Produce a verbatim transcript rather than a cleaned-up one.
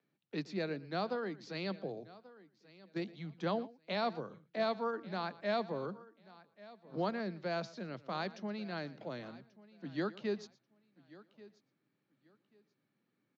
It's yet another example that you don't ever, ever, not ever want to invest in a five twenty-nine plan for your kids